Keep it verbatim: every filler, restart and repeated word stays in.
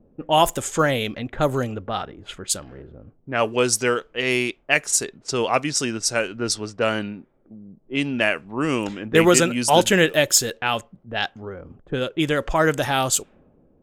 off the frame and covering the bodies for some reason. Now, was there a exit? So obviously this ha- this was done in that room, and there was an alternate the... exit out that room to either a part of the house